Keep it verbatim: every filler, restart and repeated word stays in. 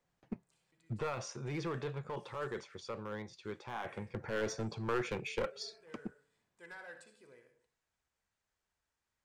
Thus, these were difficult targets for submarines to attack in comparison to merchant ships. They're, they're not articulated.